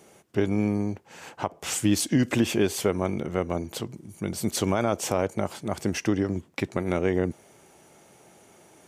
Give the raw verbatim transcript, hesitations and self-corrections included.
bin, hab, wie es üblich ist, wenn man, wenn man zu, mindestens zu meiner Zeit nach, nach dem Studium geht man in der Regel